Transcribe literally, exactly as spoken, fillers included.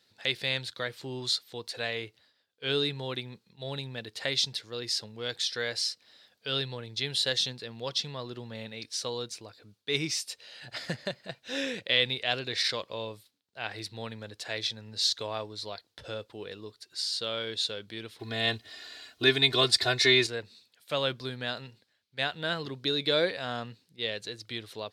Hey fams, gratefuls for today. Early morning morning meditation to release some work stress, early morning gym sessions, and watching my little man eat solids like a beast. And he added a shot of uh, his morning meditation, and the sky was like purple. It looked so, so beautiful, man. Living in God's country as a fellow Blue Mountain Mountaineer, little Billy Goat. Um, yeah, it's it's beautiful up